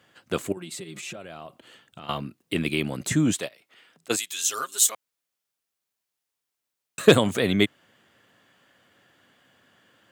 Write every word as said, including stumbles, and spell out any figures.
the forty-save shutout um, in the game on Tuesday. Does he deserve the start? and he made